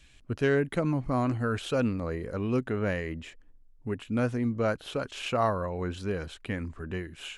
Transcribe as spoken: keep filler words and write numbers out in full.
But there had come upon her suddenly a look of age, which nothing but such sorrow as this can produce.